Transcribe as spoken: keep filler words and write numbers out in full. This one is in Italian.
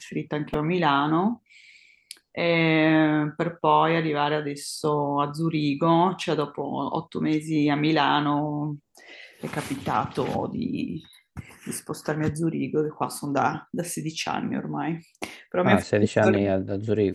trasferita anche a Milano, eh, per poi arrivare adesso a Zurigo, cioè dopo otto mesi a Milano è capitato di, di spostarmi a Zurigo, che qua sono da, da sedici anni ormai. Però mi Ah, ha sedici fatto anni a, a Zurigo.